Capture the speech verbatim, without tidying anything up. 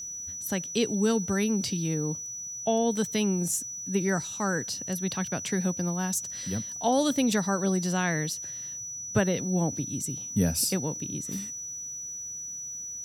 It's like it will bring to you all the things that your heart, as we talked about true hope in the last, yep. all the things your heart really desires, but it won't be easy. Yes. It won't be easy.